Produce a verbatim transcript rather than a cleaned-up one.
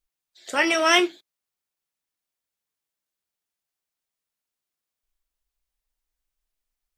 twenty-one.